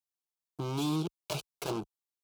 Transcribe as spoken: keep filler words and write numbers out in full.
Ni